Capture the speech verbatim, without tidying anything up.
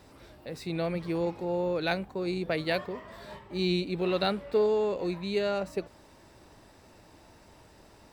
eh, si no me equivoco, Lanco y Payaco, y, y por lo tanto hoy día se